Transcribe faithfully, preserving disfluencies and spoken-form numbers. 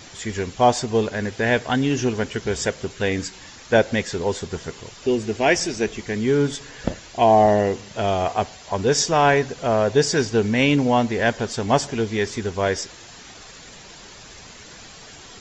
procedure impossible, and if they have unusual ventricular septal planes, that makes it also difficult. Those devices that you can use are uh, up on this slide. Uh, this is the main one, the Amplatzer muscular V I C device.